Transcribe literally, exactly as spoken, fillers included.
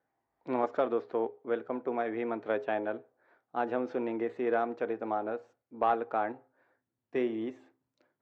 नमस्कार दोस्तों, welcome to my we Mantra channel. आज हम सुनेंगे श्री रामचरितमानस बालकांड तेईस।